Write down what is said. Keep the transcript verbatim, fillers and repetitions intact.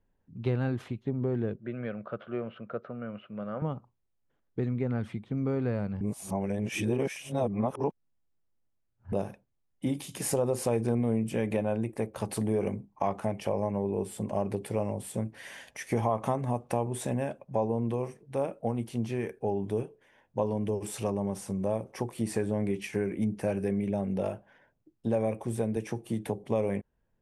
Genel fikrim böyle. Bilmiyorum katılıyor musun, katılmıyor musun bana ama benim genel fikrim böyle yani. Samuel endişeleri ölçüsüne abi makro da ilk iki sırada saydığın oyuncuya genellikle katılıyorum. Hakan Çalhanoğlu olsun, Arda Turan olsun. Çünkü Hakan hatta bu sene Ballon d'Or'da on ikinci oldu. Ballon d'Or sıralamasında. Çok iyi sezon geçiriyor Inter'de, Milan'da. Leverkusen'de çok iyi toplar oynuyor.